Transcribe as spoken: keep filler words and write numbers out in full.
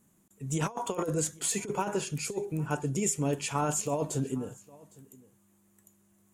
Die Hauptrolle des psychopathischen Schurken hatte diesmal Charles Laughton inne.